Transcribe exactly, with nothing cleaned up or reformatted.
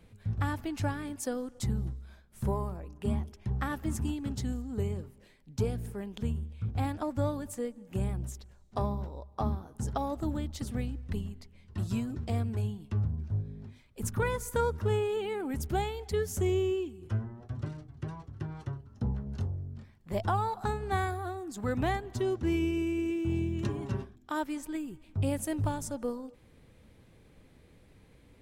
I've been trying so to forget. I've been scheming to live differently, and although it's against all odds, all the witches repeat, you and me. It's crystal clear, it's plain to see. They all announce we're meant to be. Obviously, it's impossible